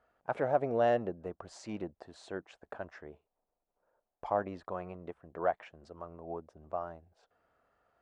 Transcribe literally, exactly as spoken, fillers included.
After having landed, they proceeded to search the country, parties going in different directions among the woods and vines.